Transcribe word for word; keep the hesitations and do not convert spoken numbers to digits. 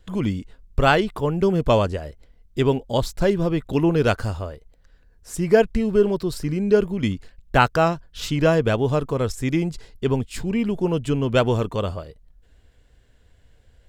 গুলি প্রায়ই কন্ডোমে পাওয়া যায় এবং অস্থায়ীভাবে কোলনে রাখা হয়। সিগার টিউবের মতো সিলিন্ডারগুলি টাকা, শিরায় ব্যবহার করার সিরিঞ্জ এবং ছুরি লুকোনোর জন্য ব্যবহার করা হয়।